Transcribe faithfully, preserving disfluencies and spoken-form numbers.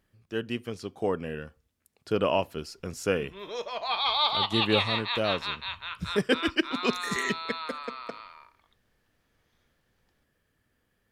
their defensive coordinator to the office and say, I'll give you a hundred thousand.